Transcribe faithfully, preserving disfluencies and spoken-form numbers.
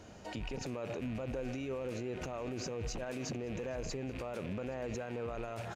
की किस्मत बदल दी और ये था उन्नीस सौ छियालीस में दरिया सिंध पर बनाया जाने वाला